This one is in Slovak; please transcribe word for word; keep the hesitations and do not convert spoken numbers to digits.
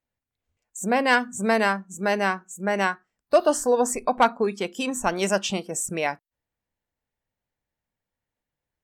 Zmena, zmena, zmena, zmena. Toto slovo si opakujte, kým sa nezačnete smiať.